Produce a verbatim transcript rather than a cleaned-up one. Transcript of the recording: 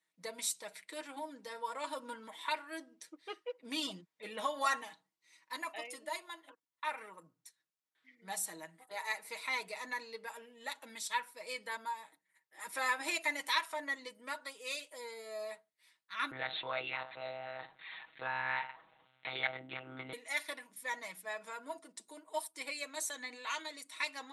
ده مش تفكيرهم، ده وراهم المحرض مين؟ اللي هو أنا أنا كنت أيوة. دايما محرض مثلا في حاجة، أنا اللي بقى لا مش عارفة إيه ده، ما فهي كانت عارفة أن اللي دماغي إيه آه عاملة شوية ف ف هي من الآخر فأنا فممكن تكون أختي هي مثلا اللي عملت حاجة